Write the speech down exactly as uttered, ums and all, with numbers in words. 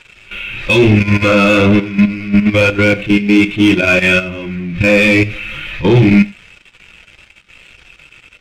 Om Bhadrakini Kilayam Te Om